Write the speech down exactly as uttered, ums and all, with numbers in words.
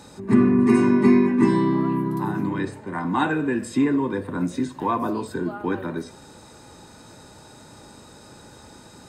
A Nuestra Madre del Cielo de Francisco Ábalos, el poeta de